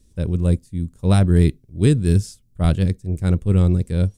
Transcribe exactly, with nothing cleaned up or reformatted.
that would like to collaborate with this project and kind of put on like a